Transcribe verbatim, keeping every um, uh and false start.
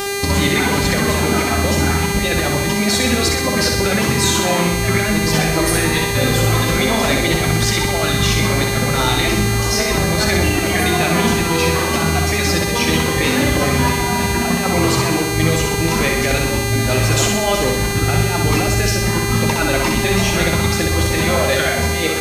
Ieri con lo schermo sbloccato, quindi abbiamo le dimensioni dello schermo che sicuramente sono più grandi rispetto a quelle del suo fratello minore, quindi abbiamo sei pollici come diagonale, uno schermo Full H D da milleduecentottanta per settecentoventi punti. Abbiamo uno schermo luminoso comunque dallo stesso modo, abbiamo la stessa fotocamera, quindi tredici megapixel posteriore e